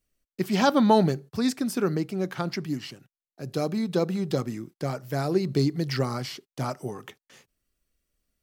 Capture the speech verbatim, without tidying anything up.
If you have a moment, please consider making a contribution at w w w dot valley beit midrash dot org.